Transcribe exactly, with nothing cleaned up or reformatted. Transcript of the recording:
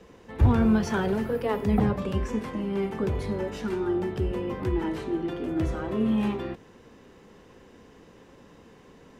और मसालों का कैबिनेट आप देख सकते हैं, कुछ शान के और नेशनल के मसाले हैं।